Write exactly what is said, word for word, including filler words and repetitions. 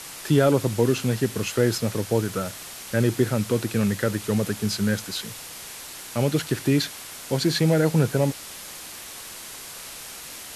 Τι άλλο θα μπορούσε να έχει προσφέρει στην ανθρωπότητα, εάν υπήρχαν τότε κοινωνικά δικαιώματα και ενσυναίσθηση? Άμα το σκεφτείς, όσοι σήμερα έχουν θέμα